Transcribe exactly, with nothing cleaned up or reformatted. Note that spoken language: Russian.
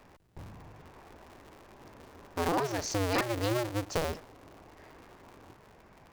роза семья любимых детей